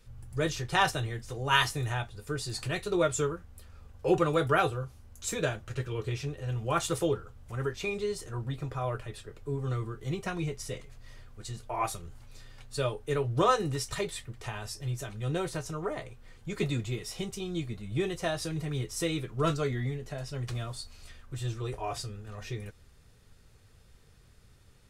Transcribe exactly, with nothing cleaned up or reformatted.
register task down here, it's the last thing that happens. The first is connect to the web server, open a web browser to that particular location, and then watch the folder. Whenever it changes, it'll recompile our TypeScript over and over anytime we hit save, which is awesome. So it'll run this TypeScript task anytime. You'll notice that's an array. You could do J S hinting, you could do unit tests. So anytime you hit save, it runs all your unit tests and everything else, which is really awesome. And I'll show you in a